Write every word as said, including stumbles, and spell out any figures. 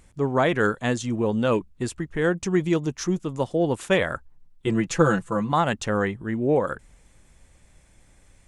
The writer, as you will note, is prepared to reveal the truth of the whole affair in return for a monetary reward.